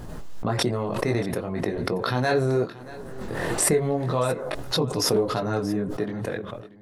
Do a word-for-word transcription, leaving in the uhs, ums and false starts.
牧のテレビとか見てると必ず専門家はちょっとそれを必ず言ってるみたいとか。